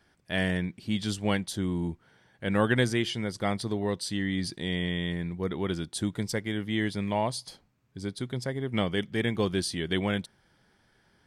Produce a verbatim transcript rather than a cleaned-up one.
and he just went to an organization that's gone to the World Series in what what is it, two consecutive years and lost? Is it two consecutive? No, they they didn't go this year. They went into